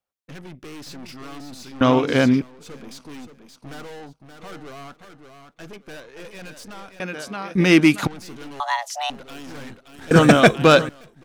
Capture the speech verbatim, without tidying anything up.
heavy bass and drums, you know, and so basically metal, hard rock. I think that, and it's not, and it's not maybe coincidental. I don't know, but